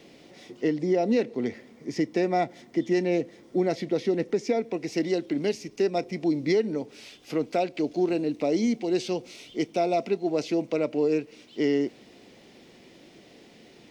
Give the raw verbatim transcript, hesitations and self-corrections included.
el día miércoles. El sistema que tiene una situación especial porque sería el primer sistema tipo invierno frontal que ocurre en el país, por eso está la preocupación para poder... Eh,